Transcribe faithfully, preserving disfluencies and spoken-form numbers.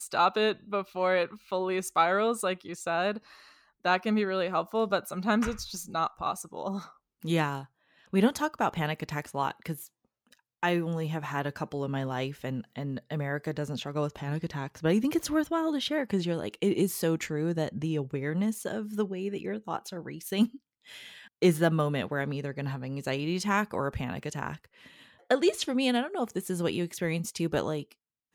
stop it before it fully spirals, like you said, that can be really helpful, but sometimes it's just not possible. Yeah. We don't talk about panic attacks a lot because I only have had a couple in my life, and, and America doesn't struggle with panic attacks. But I think it's worthwhile to share because you're like, it is so true that the awareness of the way that your thoughts are racing is the moment where I'm either going to have an anxiety attack or a panic attack. At least for me, and I don't know if this is what you experience too, but like